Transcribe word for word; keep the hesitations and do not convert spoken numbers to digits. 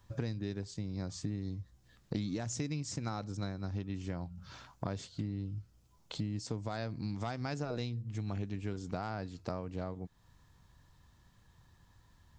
aprender assim, a se e a serem ensinados, né, na religião. Eu acho que que isso vai vai mais além de uma religiosidade e tal, de algo.